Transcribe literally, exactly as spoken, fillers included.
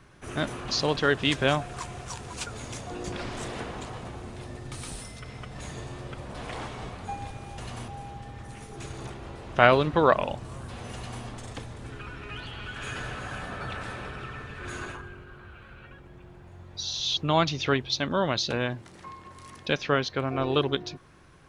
Eh, solitary for you, pal. Foul and parole. ninety-three percent, we're almost there. Death Row's got another little bit to